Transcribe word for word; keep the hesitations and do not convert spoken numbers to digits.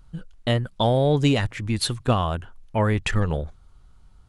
and all the attributes of God are eternal.